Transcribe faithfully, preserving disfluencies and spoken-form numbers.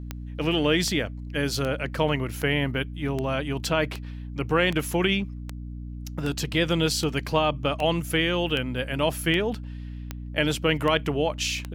a little easier as a, a Collingwood fan, but you'll uh, you'll take the brand of footy, the togetherness of the club uh, on field and and off field, and it's been great to watch.